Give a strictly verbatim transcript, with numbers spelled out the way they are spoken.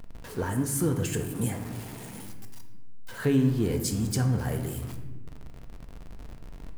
蓝色的水面，黑夜即将来临。